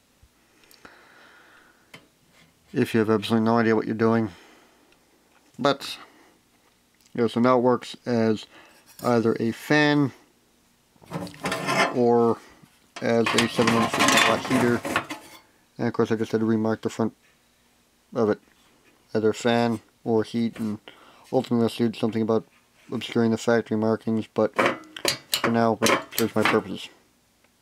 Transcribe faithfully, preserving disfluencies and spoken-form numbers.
if you have absolutely no idea what you're doing. But yeah, so now it works as either a fan or as a seven hundred fifty watt heater. And of course I just had to remark the front of it, either fan or heat, and ultimately let's do something about obscuring the factory markings, but for now it serves my purposes.